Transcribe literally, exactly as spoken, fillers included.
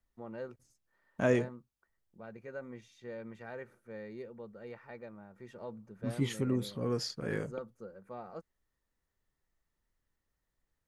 someone else. ايوه. فاهم؟ وبعد كده مش مش عارف يقبض اي حاجه، ما فيش قبض، فاهم مفيش فلوس يعني. خالص، ايوه. بالظبط. فاصلا